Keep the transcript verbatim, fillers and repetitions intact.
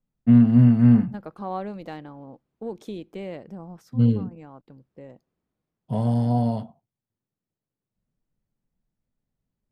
うんうんなんか変わるみたいなのをを聞いて、で、あ、うん。そうなんうん。やって思って。ああ。